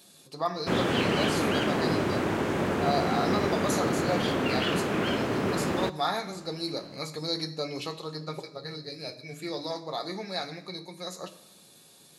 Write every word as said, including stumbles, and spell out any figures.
كنت باعمل interview للناس في المجالين ده. آآ أنا لمّا باسأل أسئلة ش يعني مثلًا الناس اللي باقعد معاها ناس جميلة، ناس جميلة جدًا وشاطرة جدًا في المجال اللي جايين يقدّموا فيه والله أكبر عليهم، يعني ممكن يكون في ناس أش